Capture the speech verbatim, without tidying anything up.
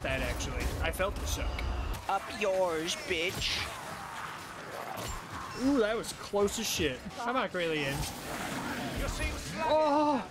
that, actually. I felt it suck. Up yours, bitch. Ooh, that was close as shit. How about Greyley in? Oh,